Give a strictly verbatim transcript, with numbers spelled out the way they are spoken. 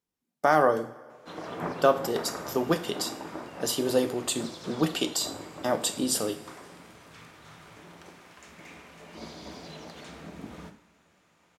Barrow dubbed it the Whippet, as he was able to whip it out easily.